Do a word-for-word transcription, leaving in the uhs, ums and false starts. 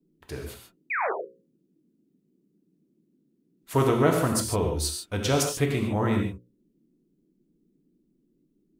For the reference pose, adjust picking orient.